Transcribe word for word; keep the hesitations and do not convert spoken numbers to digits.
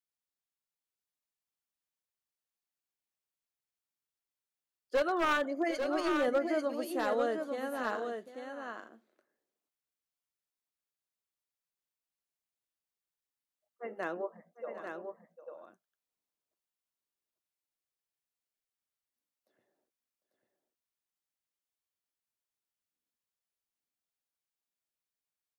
真的吗？你会你会一点都振作不起来？我的天哪！我的天哪！会难过很久，会难过很久啊！